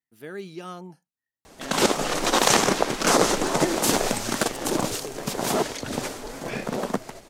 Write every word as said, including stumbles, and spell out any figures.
very young.